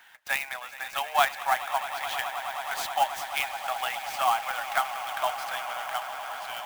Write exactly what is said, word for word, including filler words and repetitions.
Dean Millers, there's always great competition for spots in the league side, whether it comes from the Colts team, whether it comes from the reserve